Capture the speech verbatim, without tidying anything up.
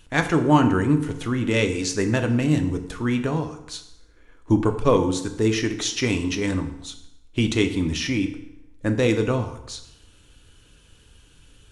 After wandering for three days, they met a man with three dogs, who proposed that they should exchange animals, he taking the sheep and they the dogs.